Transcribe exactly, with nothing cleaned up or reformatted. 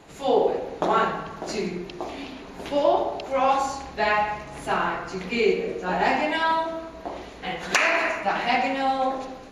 forward, one, two, three, four, cross, back, side, together, diagonal, and left, diagonal,